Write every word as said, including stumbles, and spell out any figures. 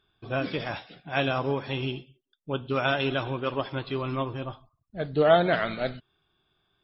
الفاتحة على روحه والدعاء له بالرحمة والمغفرة. الدعاء نعم